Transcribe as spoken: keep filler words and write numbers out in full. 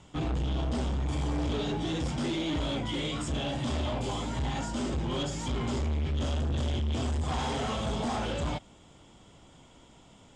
Could this be a gate to hell? One has to assume that they can follow the water.